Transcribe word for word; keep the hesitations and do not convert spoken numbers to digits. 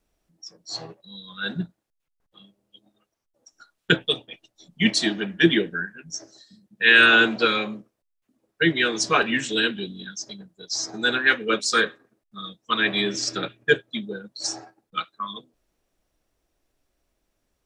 So, so on um, like YouTube and video versions, and um, bring me on the spot. Usually I'm doing the asking of this. And then I have a website, uh, fun ideas dot fifty webs dot com.